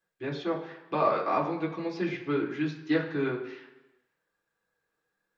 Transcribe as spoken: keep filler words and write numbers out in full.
Bien sûr. Bah, avant de commencer, je veux juste dire que